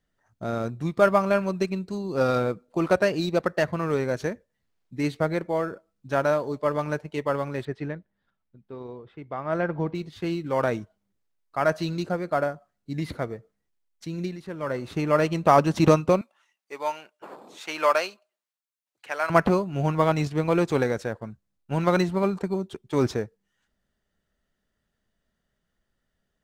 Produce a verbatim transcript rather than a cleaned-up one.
দুই পার বাংলার মধ্যে কিন্তু কলকাতায় এই ব্যাপারটা এখনো রয়ে গেছে। দেশভাগের পর যারা ওই পার বাংলা থেকে এপার বাংলা এসেছিলেন, তো সেই বাঙালার ঘটির সেই লড়াই, কারা চিংড়ি খাবে কারা ইলিশ খাবে, চিংড়ি ইলিশের লড়াই, সেই লড়াই কিন্তু আজও চিরন্তন। এবং সেই লড়াই খেলার মাঠেও মোহনবাগান ইস্ট বেঙ্গলেও চলে গেছে, এখন মোহনবাগান ইস্ট বেঙ্গল থেকেও চলছে।